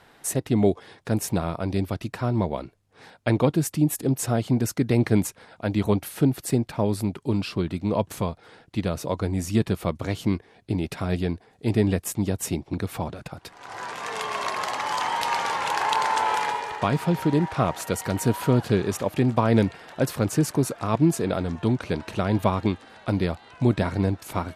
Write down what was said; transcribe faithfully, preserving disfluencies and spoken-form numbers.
Settimo, ganz nah an den Vatikanmauern. Ein Gottesdienst im Zeichen des Gedenkens an die rund fünfzehntausend unschuldigen Opfer, die das organisierte Verbrechen in Italien in den letzten Jahrzehnten gefordert hat. Beifall für den Papst, das ganze Viertel ist auf den Beinen, als Franziskus abends in einem dunklen Kleinwagen an der modernen Pfarrkirche